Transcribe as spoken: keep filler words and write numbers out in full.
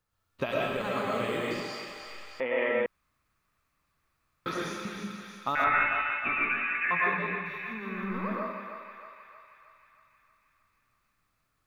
that have face and uh, okay.